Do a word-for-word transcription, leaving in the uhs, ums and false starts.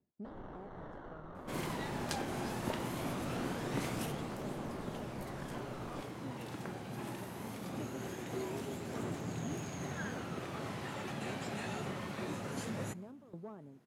Number one.